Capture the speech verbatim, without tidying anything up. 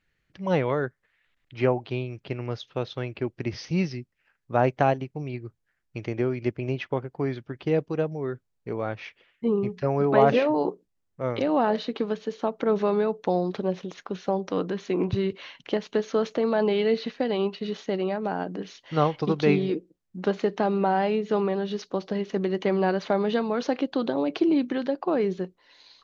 maior de alguém que numa situação em que eu precise vai estar ali comigo, entendeu? Independente de qualquer coisa, porque é por amor, eu acho. Sim. Então eu Mas acho. eu, Ah, eu acho que você só provou meu ponto nessa discussão toda, assim, de que as pessoas têm maneiras diferentes de serem amadas não, e tudo bem. que você tá mais ou menos disposto a receber determinadas formas de amor, só que tudo é um equilíbrio da coisa.